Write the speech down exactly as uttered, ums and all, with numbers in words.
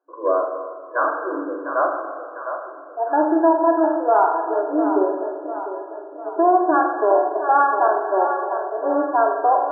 僕は何分で習っていたら、私の家族はよにんです。お父さんとお母さんとお姉さんと